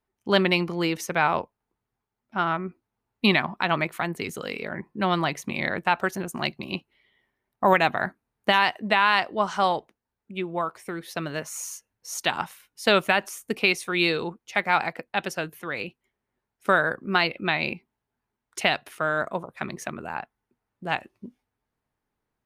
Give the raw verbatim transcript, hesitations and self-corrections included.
limiting beliefs about, um, you know, I don't make friends easily, or no one likes me, or that person doesn't like me, or whatever. That that will help you work through some of this stuff. So if that's the case for you, check out ec- episode three for my my tip for overcoming some of that that